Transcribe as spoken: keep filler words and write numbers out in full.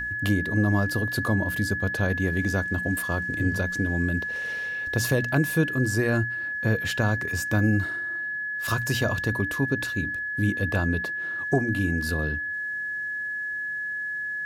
geht, um nochmal zurückzukommen auf diese Partei, die ja wie gesagt nach Umfragen in Sachsen im Moment das Feld anführt und sehr äh, stark ist, dann fragt sich ja auch der Kulturbetrieb, wie er damit umgehen soll.